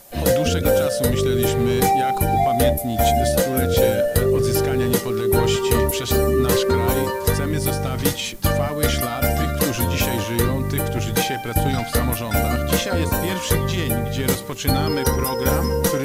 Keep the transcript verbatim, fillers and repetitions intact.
Od dłuższego czasu myśleliśmy, jak upamiętnić stulecie odzyskania niepodległości przez nasz kraj. Chcemy zostawić trwały ślad tych, którzy dzisiaj żyją, tych, którzy dzisiaj pracują w samorządach. Dzisiaj jest pierwszy dzień, gdzie rozpoczynamy program, który